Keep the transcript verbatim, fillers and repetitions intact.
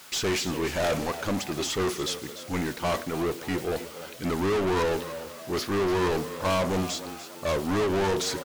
conversations we had and what comes to the surface when you're talking to real people in the real world with real world problems, uh, real world success.